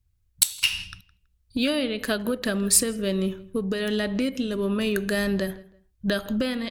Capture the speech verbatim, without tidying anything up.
Yoweri Kaguta Museveni obedo ladit lobo me Uganda dok bene